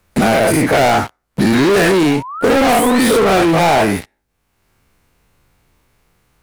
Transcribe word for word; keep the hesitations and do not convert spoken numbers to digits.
Na katika Biblia hii kuna mafundisho mbalimbali